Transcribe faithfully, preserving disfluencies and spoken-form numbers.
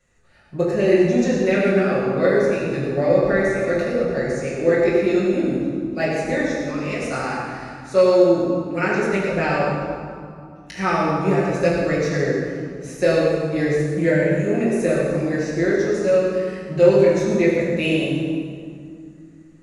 Because you just never know. Words can either grow a person or kill a person, or it could kill you, like spiritually on the inside. So when I just think about how you have to separate yourself, your, your human self from your spiritual self, those are two different things.